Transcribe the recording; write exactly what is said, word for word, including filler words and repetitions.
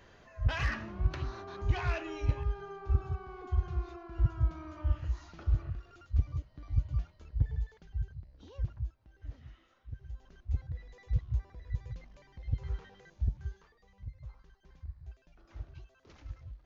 Got him!